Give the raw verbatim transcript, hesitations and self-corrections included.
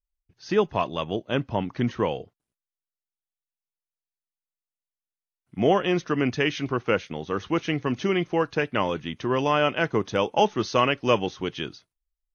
seal pot level and pump control. More instrumentation professionals are switching from tuning fork technology to rely on Ecotel ultrasonic level switches.